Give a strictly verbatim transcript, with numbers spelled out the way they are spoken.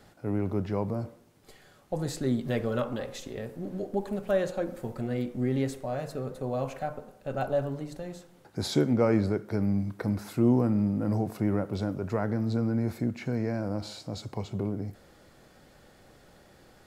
a real good job there. Obviously they're going up next year. What, what can the players hope for? Can they really aspire to, to a Welsh cap at, at that level these days? There's certain guys that can come through and, and hopefully represent the Dragons in the near future. Yeah, that's, that's a possibility.